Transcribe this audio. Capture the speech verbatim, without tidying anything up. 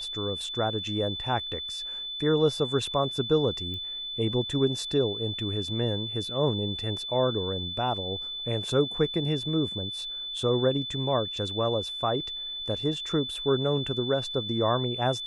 master of strategy and tactics, fearless of responsibility, able to instill into his men his own intense ardor in battle, and so quick in his movements, so ready to march as well as fight, that his troops were known to the rest of the army as